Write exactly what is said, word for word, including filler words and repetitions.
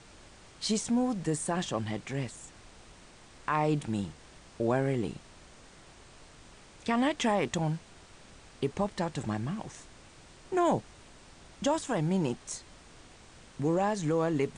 She smoothed the sash on her dress, eyed me warily. "Can I try it on?" It popped out of my mouth. "No, just for a minute." Wura's lower lip